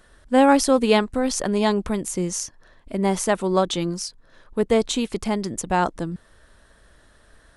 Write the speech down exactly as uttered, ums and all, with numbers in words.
There I saw the Empress and the young princes, in their several lodgings, with their chief attendants about them.